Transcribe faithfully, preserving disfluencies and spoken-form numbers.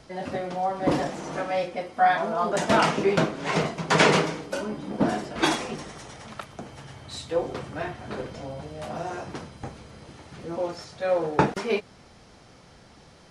In a few more minutes to make it brown on the top. Stove, man. Oh, yeah. Your stove. Okay.